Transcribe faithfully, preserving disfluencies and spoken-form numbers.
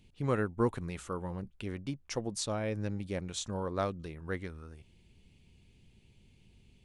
He muttered brokenly for a moment, gave a deep, troubled sigh, and then began to snore loudly and regularly.